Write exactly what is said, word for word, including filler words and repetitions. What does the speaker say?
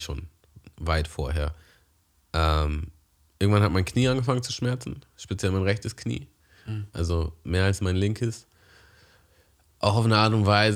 schon weit vorher. Ähm, irgendwann hat mein Knie angefangen zu schmerzen, speziell mein rechtes Knie. Mhm. Also mehr als mein linkes. Auch auf eine Art und Weise,